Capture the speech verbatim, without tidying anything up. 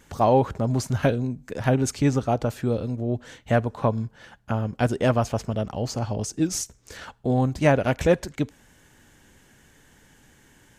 braucht. Man muss ein, ein halbes Käserad dafür irgendwo herbekommen. Ähm, also eher was, was man dann außer Haus isst. Und ja, der Raclette gibt